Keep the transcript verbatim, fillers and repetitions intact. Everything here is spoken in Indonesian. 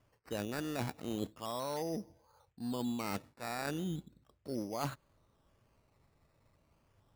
janganlah engkau memakan kuah